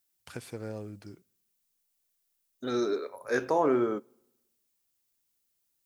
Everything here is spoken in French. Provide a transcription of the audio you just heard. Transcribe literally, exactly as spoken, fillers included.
préféré à eux deux? Euh, étant le